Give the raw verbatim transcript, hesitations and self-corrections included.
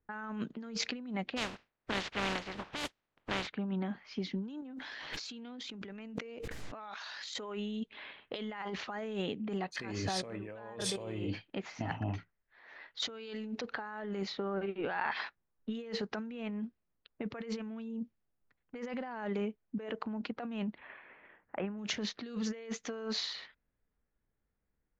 Am, no discrimina qué, no discrimina si es mujer, no discrimina si es un niño, sino simplemente ah, soy el alfa de, de la Sí, casa, del soy yo, lugar, de... soy... Exacto. Ajá. Soy el intocable, soy... ah, y eso también me parece muy desagradable ver como que también hay muchos clubs de estos